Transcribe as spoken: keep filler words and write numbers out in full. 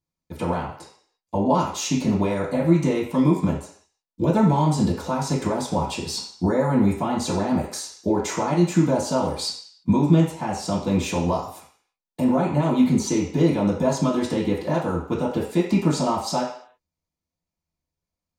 Gift around. A watch she can wear every day for movement. Whether mom's into classic dress watches, rare and refined ceramics, or tried and true bestsellers, Movement has something she'll love. And right now you can save big on the best Mother's Day gift ever with up to fifty percent off site.